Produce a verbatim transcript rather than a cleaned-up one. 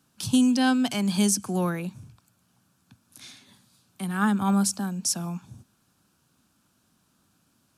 kingdom and his glory. And I'm almost done, so